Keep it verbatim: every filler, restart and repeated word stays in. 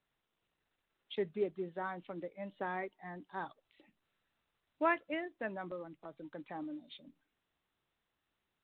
should be a design from the inside and out. What is the number one cause of contamination?